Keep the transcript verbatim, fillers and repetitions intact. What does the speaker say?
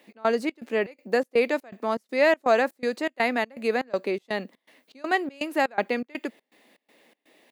technology to predict the state of atmosphere for a future time and a given location. Human beings have attempted to